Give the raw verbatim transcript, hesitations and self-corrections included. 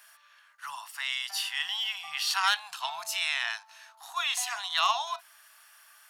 若非群玉山头见，会向尧。